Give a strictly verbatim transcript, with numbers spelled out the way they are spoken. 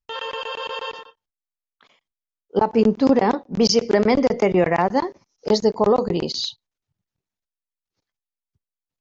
La pintura, visiblement deteriorada, és de color gris.